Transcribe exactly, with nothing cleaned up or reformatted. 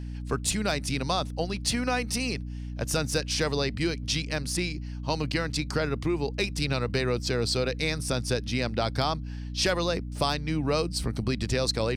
for two hundred nineteen dollars a month. Only two hundred nineteen dollars at Sunset Chevrolet Buick G M C, home of guaranteed credit approval, eighteen hundred Bay Road, Sarasota, and sunset G M dot com. Chevrolet, find new roads. For complete details, call eight